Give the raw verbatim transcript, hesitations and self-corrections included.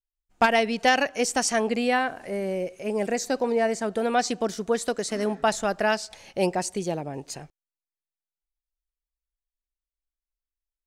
para evitar esta sangría eh, en el resto de comunidades autónomas y, por supuesto, que se dé un paso atrás en Castilla-La Mancha.